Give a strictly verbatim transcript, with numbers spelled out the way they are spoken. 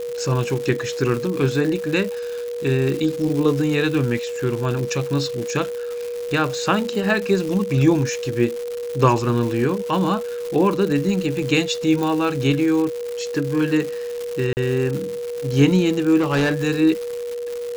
sana çok yakıştırırdım. Özellikle e, ilk vurguladığın yere dönmek istiyorum. Hani uçak nasıl uçar? Ya sanki herkes bunu biliyormuş gibi davranılıyor ama orada dediğin gibi genç dimalar geliyor. İşte böyle e, yeni yeni böyle hayalleri